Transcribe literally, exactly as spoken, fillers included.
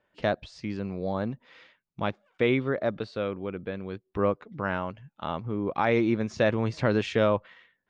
kept season one. My favorite episode would have been with Brooke Brown, um, who I even said when we started the show,